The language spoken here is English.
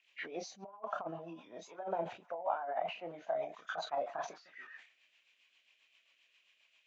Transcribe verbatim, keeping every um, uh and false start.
is more commonly used, even when people are actually referring to classic classics.